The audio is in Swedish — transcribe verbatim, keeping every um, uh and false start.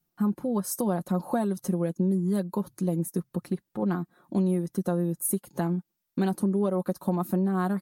Han påstår att han själv tror att Mia gått längst upp på klipporna och njutit av utsikten, men att hon då råkat komma för nära